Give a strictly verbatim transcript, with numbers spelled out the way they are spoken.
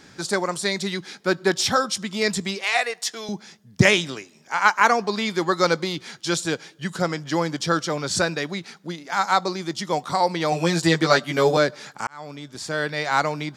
Understand what I'm saying to you? The, the church began to be added to daily. I, I don't believe that we're going to be just a, you come and join the church on a Sunday. We, we, I, I believe that you're going to call me on Wednesday and be like, you know what? I don't need the serenade. I don't need